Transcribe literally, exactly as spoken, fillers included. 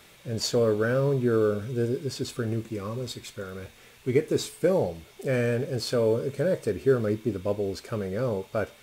And so around your, this is for Nukiyama's experiment, we get this film, and, and so connected here might be the bubbles coming out, but